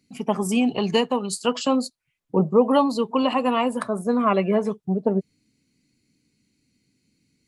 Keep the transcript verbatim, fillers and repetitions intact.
في تخزين الداتا والانستراكشنز والبروجرامز وكل حاجه انا عايزه اخزنها على جهاز الكمبيوتر.